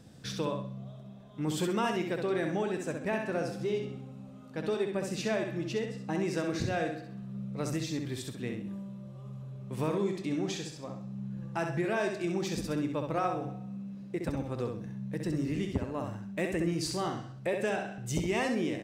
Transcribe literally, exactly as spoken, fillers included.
что мусульмане, которые молятся пять раз в день, которые посещают мечеть, они замышляют различные преступления. Воруют имущество, отбирают имущество не по праву и тому подобное. Это не религия Аллаха, это не ислам, это деяние